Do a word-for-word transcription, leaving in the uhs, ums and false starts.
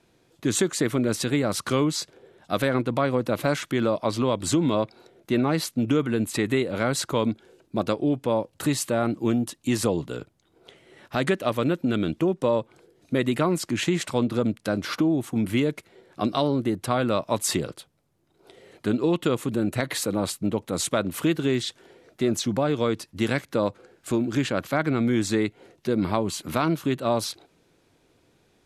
De Sukse vun der Serie ass gross, a während de Bayreuther Festspieler as lo ab Summer de neisten dubelen C D herauskom mat der Oper Tristan und Isolde. Ha gëtt awer net nëmmen d'Oper, méi die ganz Geschicht rondrem den Sto vum Wirk an allen Detailer erzielt. Den Autor vun den Texten ass den Doktor Sven Friedrich, den zu Bayreuth Direktor vum Richard Wagner Musee, dem Haus Wanfried ass,